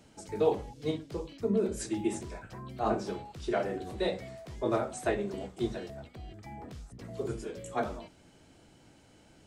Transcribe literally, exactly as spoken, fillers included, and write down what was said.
ですけど、ニット含むスリーピースみたいな感じでも着られるので、こんなスタイリングもいいんじゃないかなと思います。ちょっとずつ、はい、あの